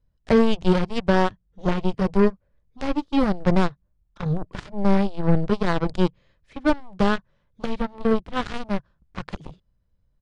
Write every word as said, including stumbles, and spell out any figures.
ꯑꯩꯒꯤ ꯑꯔꯤꯕ ꯂꯥꯏꯔꯤꯛ ꯑꯗꯨ ꯂꯥꯏꯔꯤꯛ ꯌꯣꯟꯕꯅ ꯑꯃꯨꯛ ꯍꯟꯅ ꯌꯣꯟꯕ ꯌꯥꯕꯒꯤ ꯐꯤꯚꯝꯗ ꯂꯩꯔꯝꯂꯣꯏꯗ꯭ꯔꯥ ꯍꯥꯏꯅ ꯄꯥꯈꯠꯂꯤ꯫